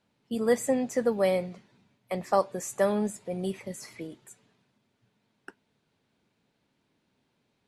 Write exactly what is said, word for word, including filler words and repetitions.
He listened to the wind and felt the stones beneath his feet.